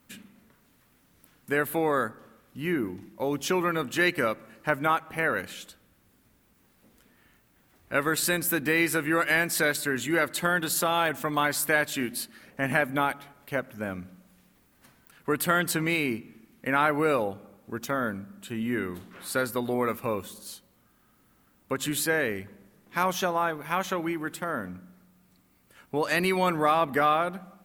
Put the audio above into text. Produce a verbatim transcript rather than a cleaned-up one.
Therefore, you, O children of Jacob, have not perished. Ever since the days of your ancestors, you have turned aside from my statutes and have not kept them. Return to me, and I will return to you, says the Lord of hosts. But you say, How shall I, how shall we return? Will anyone rob God?